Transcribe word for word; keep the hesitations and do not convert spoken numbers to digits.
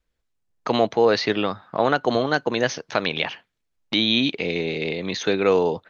¿cómo puedo decirlo? A una, como una comida s- familiar. Y eh, mi suegro